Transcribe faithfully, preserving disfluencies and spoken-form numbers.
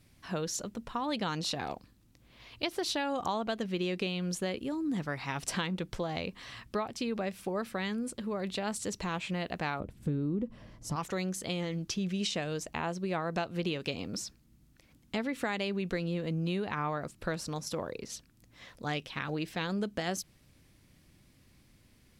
host of The Polygon Show. It's a show all about the video games that you'll never have time to play, brought to you by four friends who are just as passionate about food, soft drinks, and T V shows as we are about video games. Every Friday, we bring you a new hour of personal stories, like how we found the best